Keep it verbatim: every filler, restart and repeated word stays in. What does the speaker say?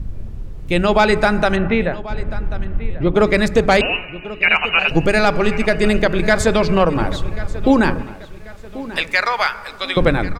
que no vale tanta mentira. Yo creo que en este país, para recuperar la política, tienen que aplicarse dos normas. Una, el que roba, el Código Penal.